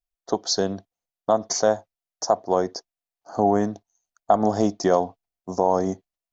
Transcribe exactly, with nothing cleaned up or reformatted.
twpsyn, nantlle, tabloid, hywyn, amlheidiol, ddoe